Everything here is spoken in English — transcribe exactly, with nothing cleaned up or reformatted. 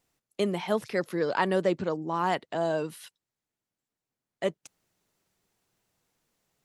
in the healthcare field, I know they put a lot of